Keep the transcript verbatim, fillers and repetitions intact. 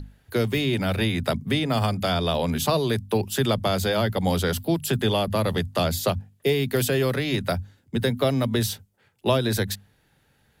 viina riitä. Viinahan täällä on sallittu, sillä pääsee aikamoiseen skutsitilaa tarvittaessa. Eikö se jo riitä? Miten kannabis lailliseksi